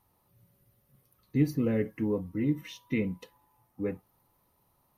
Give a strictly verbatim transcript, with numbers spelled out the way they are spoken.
This led to a brief stint with